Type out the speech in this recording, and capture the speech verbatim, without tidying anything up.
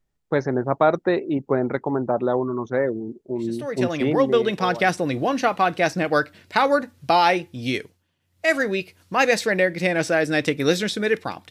pues en esa parte y pueden recomendarle a uno, no sé, un, un Storytelling un and World Building podcast on the One Shot Podcast Network, powered by you. Every week, my best friend Eric Catano Sides and I take a listener-submitted prompt